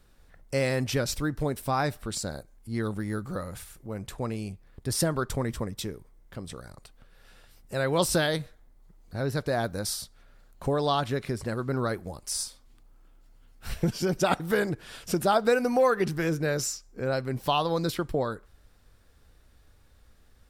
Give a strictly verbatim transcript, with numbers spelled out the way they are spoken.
and just three point five percent year-over-year growth when twenty December twenty twenty-two comes around. And I will say, I always have to add this, CoreLogic has never been right once. since I've been since I've been in the mortgage business and I've been following this report,